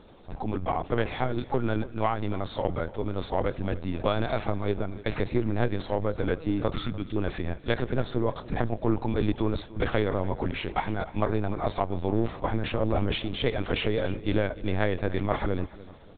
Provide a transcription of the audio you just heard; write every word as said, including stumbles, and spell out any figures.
نقوم البعض. فبالحال الحال كنا نعاني من الصعوبات ومن الصعوبات المادية، وأنا أفهم أيضا الكثير من هذه الصعوبات التي تتصيبون فيها، لكن في نفس الوقت نحب نقول لكم اللي تونس بخير وكل شيء. احنا مرينا من أصعب الظروف، واحنا إن شاء الله ماشيين شيئا فشيئا إلى نهاية هذه المرحلة.